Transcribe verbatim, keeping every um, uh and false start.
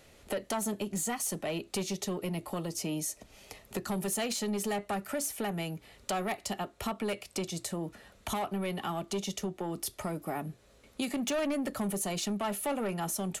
that doesn't exacerbate digital inequalities. The conversation is led by Chris Fleming, Director at Public Digital, partnering our Digital Boards programme. You can join in the conversation by following us on Twitter